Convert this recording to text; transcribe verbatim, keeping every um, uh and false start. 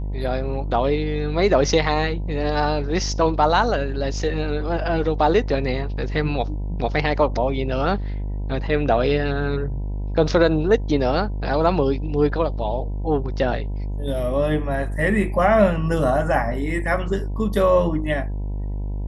Rồi một đội mấy đội xê hai, uh, Crystal Palace là là uh, Europa League rồi nè, rồi thêm một một hay hai câu lạc bộ gì nữa, rồi thêm đội uh, Conference League gì nữa, đâu đó mười mười câu lạc bộ. Ôi trời. Trời ơi, mà thế thì quá nửa giải tham dự cúp châu Âu nhỉ.